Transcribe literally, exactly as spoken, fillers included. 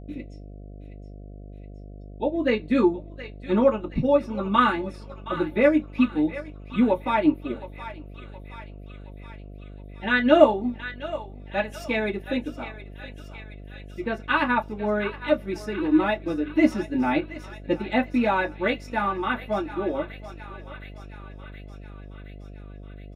What will they do in order to poison the minds of the very people you are fighting for? And I know that it's scary to think about, because I have to worry every single night whether this is the night that the F B I breaks down my front door